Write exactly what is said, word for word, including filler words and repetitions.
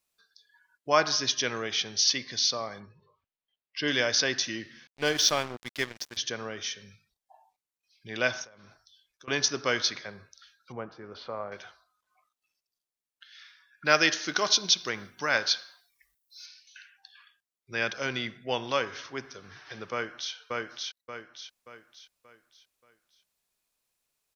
Why does this generation seek a sign? Truly I say to you, no sign will be given to this generation. And he left them, got into the boat again, and went to the other side. Now they'd forgotten to bring bread. They had only one loaf with them in the boat, boat, boat, boat, boat, boat.